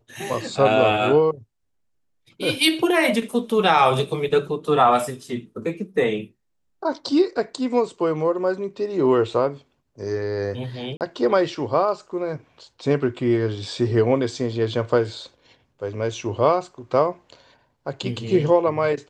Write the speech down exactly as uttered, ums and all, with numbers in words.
Ah, Passador. e, e por aí de cultural, de comida cultural, assim, tipo, o que que tem? Aqui, aqui, vamos supor, eu moro mais no interior, sabe? É, Uhum. aqui é mais churrasco, né? Sempre que a gente se reúne, assim, a gente já faz, faz mais churrasco e tal. Aqui, o que que Uhum. rola mais?